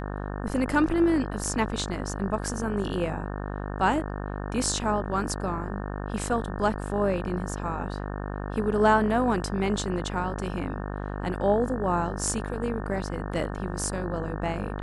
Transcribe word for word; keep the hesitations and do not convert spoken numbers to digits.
with an accompaniment of snappishness and boxes on the ear. But, this child once gone, he felt a black void in his heart. He would allow no one to mention the child to him, and all the while secretly regretted that he was so well obeyed.